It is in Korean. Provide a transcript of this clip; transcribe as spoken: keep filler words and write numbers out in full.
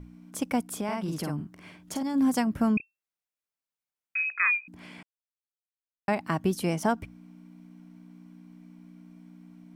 치카치약 이 종, 천연 화장품 아비주에서